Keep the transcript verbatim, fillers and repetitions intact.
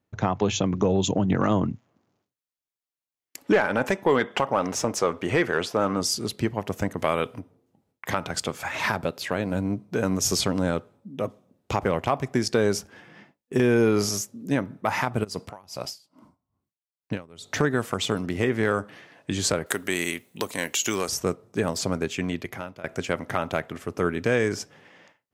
accomplish some goals on your own. Yeah, and I think when we talk about in the sense of behaviors, then is, is people have to think about it in context of habits, right? And and, and this is certainly a, a popular topic these days, is, you know, a habit is a process. You know, there's a trigger for a certain behavior. As you said, it could be looking at your to-do list that, you know, somebody that you need to contact that you haven't contacted for thirty days.